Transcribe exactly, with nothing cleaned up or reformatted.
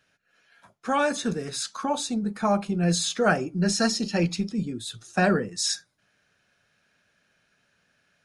Prior to this, crossing the Carquinez Strait necessitated the use of ferries.